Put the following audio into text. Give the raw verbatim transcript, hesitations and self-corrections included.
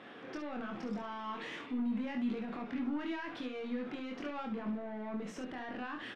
Nato da un'idea di Lega Coop Liguria che io e Pietro abbiamo messo a terra